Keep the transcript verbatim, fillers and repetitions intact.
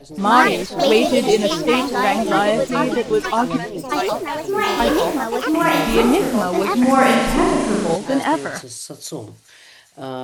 Myers waited in a state of anxiety that was arguably The enigma was more impenetrable than ever.